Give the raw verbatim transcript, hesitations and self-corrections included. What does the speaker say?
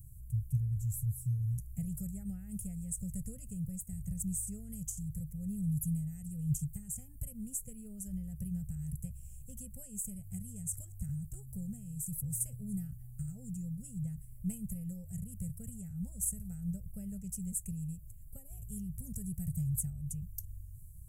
tutte le registrazioni. Ricordiamo anche agli ascoltatori che in questa trasmissione ci proponi un itinerario in città sempre misterioso nella prima parte e che può essere riascoltato come se fosse una audioguida mentre lo ripercorriamo osservando quello che ci descrivi. Qual è il punto di partenza oggi?